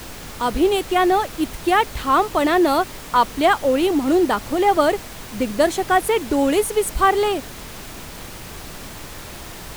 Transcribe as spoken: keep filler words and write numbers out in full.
अभिनेत्यानं इतक्या ठामपणानं आपल्या ओळी म्हणून दाखवल्यावर दिग्दर्शकाचे डोळेच विस्फारले.